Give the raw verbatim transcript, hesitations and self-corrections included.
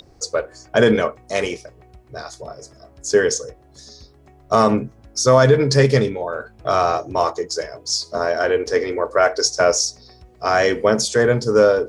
but I didn't know anything math-wise, man. Seriously. Um, so I didn't take any more uh, mock exams. I, I didn't take any more practice tests. I went straight into the